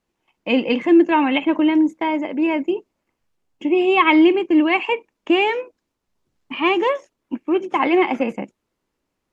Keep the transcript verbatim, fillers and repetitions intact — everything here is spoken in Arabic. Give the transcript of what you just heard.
ال- الخدمة العملاء اللي احنا كلنا بنستهزأ بيها دي، شوفي هي علمت الواحد كام حاجة المفروض يتعلمها أساسا.